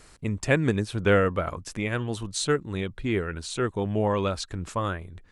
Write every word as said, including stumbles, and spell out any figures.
In ten minutes or thereabouts, the animals would certainly appear in a circle more or less confined.